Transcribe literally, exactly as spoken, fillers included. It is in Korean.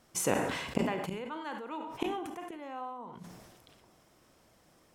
있어요. 배달 대박 나도록 행운 부탁드려요.